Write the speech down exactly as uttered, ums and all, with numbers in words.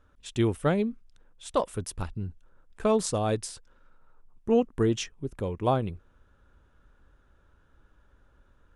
Steel frame, Stopford's pattern, curl sides, broad bridge with gold lining.